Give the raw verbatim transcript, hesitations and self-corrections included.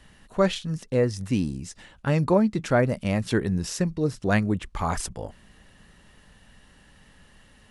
Questions as these, I am going to try to answer in the simplest language possible.